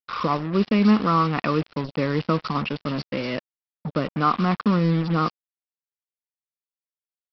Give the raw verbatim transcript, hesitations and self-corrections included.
probably saying that wrong. I always feel very self-conscious when I say it. But not macaroons, not